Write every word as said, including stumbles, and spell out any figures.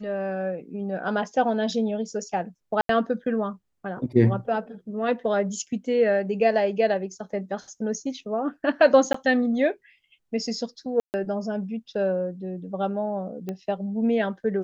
une, une, un master en ingénierie sociale pour aller un peu plus loin. Voilà, okay. Pour un peu, un peu plus loin et pour euh, discuter euh, d'égal à égal avec certaines personnes aussi, tu vois, dans certains milieux. Mais c'est surtout euh, dans un but euh, de, de vraiment euh, de faire boomer un peu le,